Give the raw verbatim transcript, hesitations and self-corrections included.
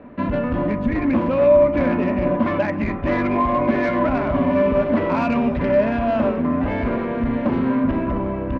You treated me so dirty, like you didn't want me around. I don't care.